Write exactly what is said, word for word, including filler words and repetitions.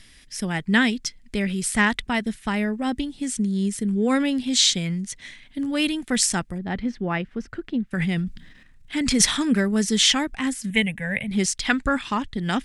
So at night, there he sat by the fire, rubbing his knees and warming his shins, and waiting for supper that his wife was cooking for him. And his hunger was as sharp as vinegar, and his temper hot enough